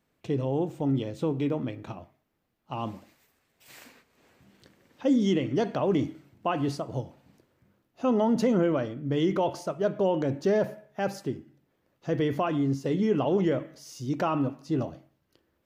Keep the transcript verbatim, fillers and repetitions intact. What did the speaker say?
祈禱奉耶穌基督名求，阿門。喺二零一九年八月十號，香港稱佢為美國十一哥嘅 Jeff Epstein 係被發現死於紐約市監獄之內。